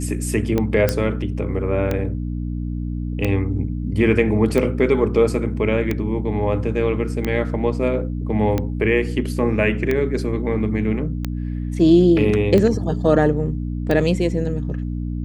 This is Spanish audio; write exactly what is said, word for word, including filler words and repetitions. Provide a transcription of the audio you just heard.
sé, sé que es un pedazo de artista, en verdad. eh. Em, yo le tengo mucho respeto por toda esa temporada que tuvo como antes de volverse mega famosa, como pre-Hipstone Light, creo que eso fue como en dos mil uno. Sí, ese es su Eh, mejor álbum. Para mí sigue siendo el mejor.